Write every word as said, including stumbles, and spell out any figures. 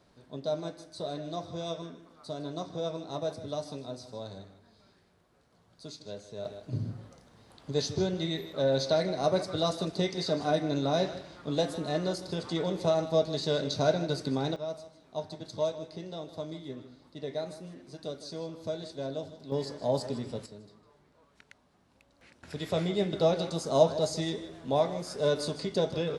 und damit zu, einem noch höheren, zu einer noch höheren Arbeitsbelastung als vorher. Zu Stress, ja. Wir spüren die äh, steigende Arbeitsbelastung täglich am eigenen Leib und letzten Endes trifft die unverantwortliche Entscheidung des Gemeinderats auch die betreuten Kinder und Familien, die der ganzen Situation völlig wehrlos ausgeliefert sind. Für die Familien bedeutet es auch, dass sie morgens äh, zur Kita